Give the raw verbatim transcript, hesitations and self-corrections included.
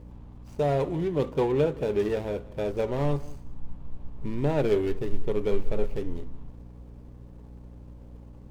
sa umima kawlata ɓe yaha Casamance ma rewetaki torgal farafeñe